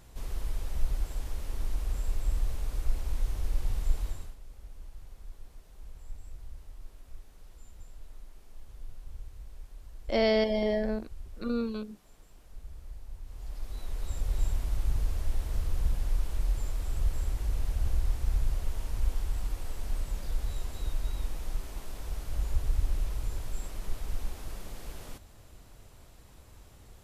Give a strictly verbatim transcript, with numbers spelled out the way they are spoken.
آه، مم.